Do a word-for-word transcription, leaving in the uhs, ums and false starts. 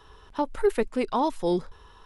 How perfectly awful!